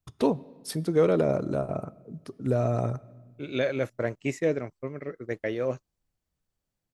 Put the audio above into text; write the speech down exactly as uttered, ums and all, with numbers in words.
Costó. Siento que ahora la, la, la- La, la franquicia de Transformers re- decayó.